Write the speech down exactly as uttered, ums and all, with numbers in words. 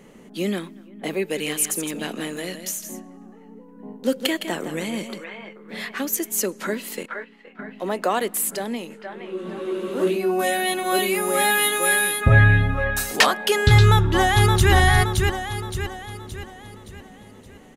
You know, everybody asks me about my lips. Look at that red. How's it so perfect? Oh my God, it's stunning. What are you wearing? What are you wearing? Walking in my black dress.